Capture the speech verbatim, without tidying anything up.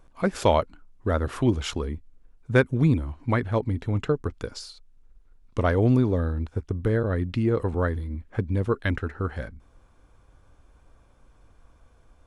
I thought, rather foolishly, that Weena might help me to interpret this, but I only learned that the bare idea of writing had never entered her head.